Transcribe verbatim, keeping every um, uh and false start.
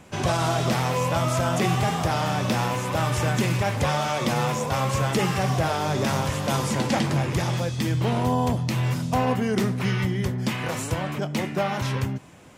Да, я сдался, день, когда я сдался, день, когда я сдался, день, когда я сдался. Когда я подниму обе руки, красотка, удача.